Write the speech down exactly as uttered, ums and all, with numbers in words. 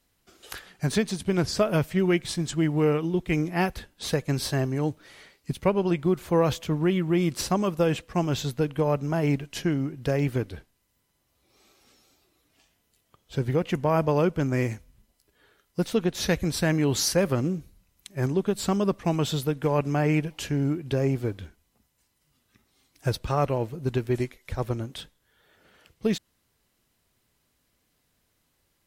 And since it's been a, a few weeks since we were looking at Second Samuel, it's probably good for us to reread some of those promises that God made to David. So if you've got your Bible open there, let's look at Second Samuel seven and look at some of the promises that God made to David as part of the Davidic covenant. Please.